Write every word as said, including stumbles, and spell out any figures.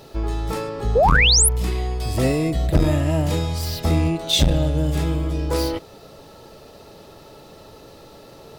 They grasp each other's